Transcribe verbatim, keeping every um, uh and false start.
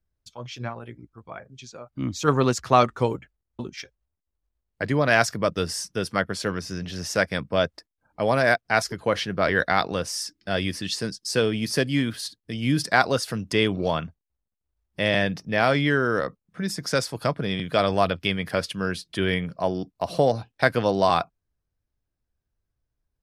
functionality we provide, which is a hmm. serverless cloud code solution. I do want to ask about those those microservices in just a second, but I want to ask a question about your Atlas uh, usage. Since so you said you used Atlas from day one, and now you're a pretty successful company. You've got a lot of gaming customers doing a, a whole heck of a lot.